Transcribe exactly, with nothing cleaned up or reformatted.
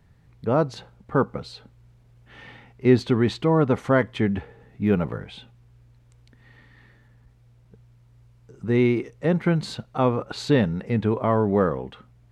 God's purpose is to restore the fractured universe. The entrance of sin into our world